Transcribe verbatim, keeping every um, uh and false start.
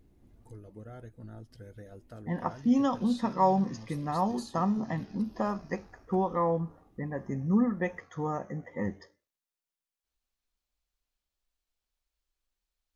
Ein affiner Unterraum ist genau dann ein Untervektorraum, wenn er den Nullvektor enthält.